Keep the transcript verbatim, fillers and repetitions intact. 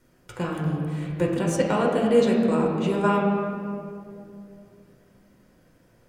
Petra si ale tehdy řekla, že vám